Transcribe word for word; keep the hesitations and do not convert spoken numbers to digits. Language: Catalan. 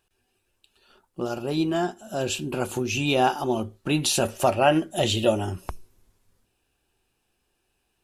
La reina es refugia amb el príncep Ferran a Girona.